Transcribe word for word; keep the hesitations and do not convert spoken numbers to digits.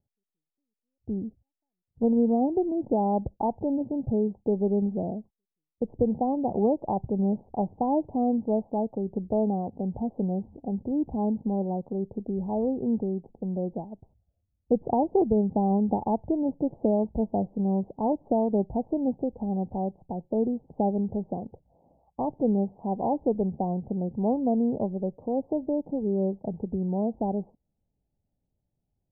B. When we land a new job, optimism pays dividends there. It's been found that work optimists are five times less likely to burn out than pessimists and three times more likely to be highly engaged in their jobs. It's also been found that optimistic sales professionals outsell their pessimistic counterparts by thirty-seven percent. Optimists have also been found to make more money over the course of their careers and to be more satisfied.